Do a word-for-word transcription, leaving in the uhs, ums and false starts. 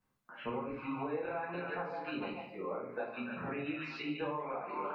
Roedd hi'n werang yn casglu neithiwr, felly prif sydd o'r ail.